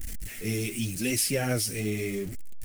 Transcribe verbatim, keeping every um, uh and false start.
eh, iglesias, eh,